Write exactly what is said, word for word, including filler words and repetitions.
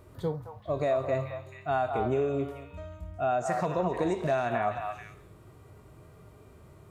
chung. Ok ok. À, kiểu như à, sẽ không có một cái leader nào